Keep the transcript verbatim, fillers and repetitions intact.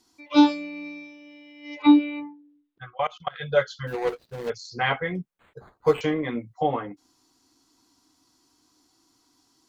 And watch my index finger what it's doing. It's snapping, it's pushing and pulling.